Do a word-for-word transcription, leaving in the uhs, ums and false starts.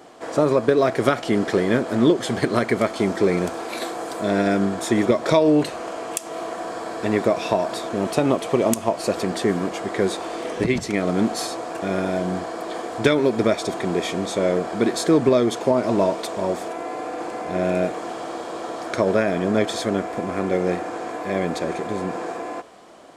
Sounds a bit like a vacuum cleaner and looks a bit like a vacuum cleaner. Um, so you've got cold and you've got hot. Now I tend not to put it on the hot setting too much because the heating elements um, don't look the best of condition, so but it still blows quite a lot of uh, cold air, and you'll notice when I put my hand over the air intake it doesn't